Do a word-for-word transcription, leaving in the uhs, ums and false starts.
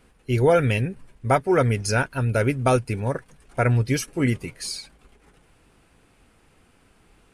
Igualment, va polemitzar amb David Baltimore per motius polítics.